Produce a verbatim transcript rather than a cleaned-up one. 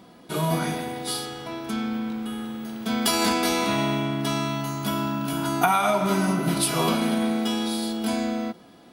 Noise. I will rejoice.